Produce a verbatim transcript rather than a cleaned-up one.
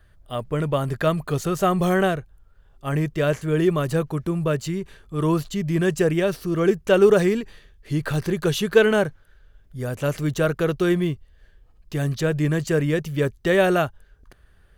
आपण बांधकाम कसं सांभाळणार आणि त्याच वेळी माझ्या कुटुंबाची रोजची दिनचर्या सुरळीत चालू राहील ही खात्री कशी करणार याचाच विचार करतोय मी. त्यांच्या दिनचर्येत व्यत्यय आला